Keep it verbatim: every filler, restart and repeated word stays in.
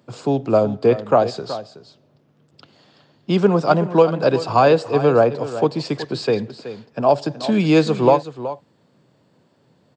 a full-blown debt crisis. Even with unemployment at its highest ever rate of forty-six percent, and after two years of lockdown,